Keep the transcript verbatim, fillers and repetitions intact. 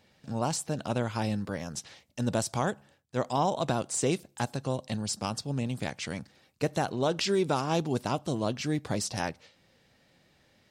less than other high-end brands. And the best part? They're all about safe, ethical, and responsible manufacturing. Get that luxury vibe without the luxury price tag.